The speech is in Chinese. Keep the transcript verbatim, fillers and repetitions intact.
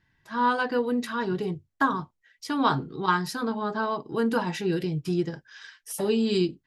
它那个温差有点大，像晚晚上的话，它温度还是有点低的，所以